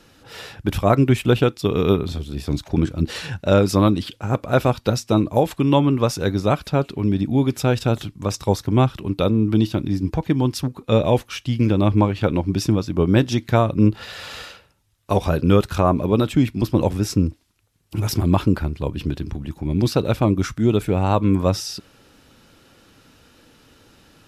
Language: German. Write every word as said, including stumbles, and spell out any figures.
mit Fragen durchlöchert, so, das hört sich sonst komisch an, äh, sondern ich habe einfach das dann aufgenommen, was er gesagt hat und mir die Uhr gezeigt hat, was draus gemacht und dann bin ich dann in diesen Pokémon-Zug äh, aufgestiegen, danach mache ich halt noch ein bisschen was über Magic-Karten, auch halt Nerdkram, aber natürlich muss man auch wissen, was man machen kann, glaube ich, mit dem Publikum. Man muss halt einfach ein Gespür dafür haben, was